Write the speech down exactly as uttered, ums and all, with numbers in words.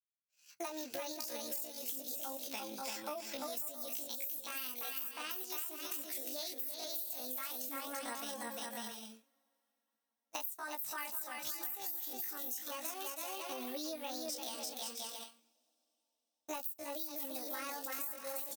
Let me break you so you can be open, open you so you can expand, expand you so you can create space to invite more loving. Let's fall apart so pieces can come together and rearrange again. Let's believe in the wild possibilities.